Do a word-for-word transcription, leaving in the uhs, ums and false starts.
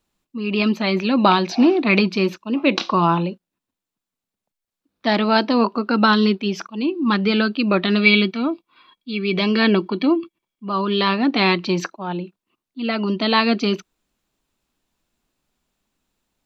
Medium సైజులో బాల్స్ని ready చేసుకొని పెట్టుకోవాలి. తర్వాత ఒక్కొక్క బాల్ని తీసుకొని మధ్యలోకి బొటన వేలుతో ఈ విధంగా నొక్కుతూ బౌల్ లాగా తయారు చేసుకోవాలి. ఇలా గుంతలాగా చేసు